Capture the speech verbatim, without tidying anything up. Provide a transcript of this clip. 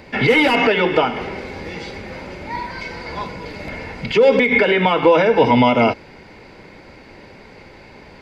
यही आपका योगदान है। जो भी कलिमा गो है वो हमारा है।